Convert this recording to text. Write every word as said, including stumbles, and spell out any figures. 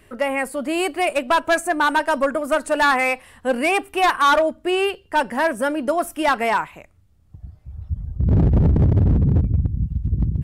गए हैं सुधीर, एक बार फिर से मामा का बुलडोजर चला है। रेप के आरोपी का घर जमींदोज किया गया है।